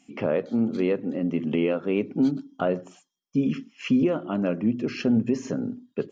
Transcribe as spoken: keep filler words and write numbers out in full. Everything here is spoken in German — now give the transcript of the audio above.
Fähigkeiten werden in den Lehrräten als die vier analytischen Wissen bezeichnet.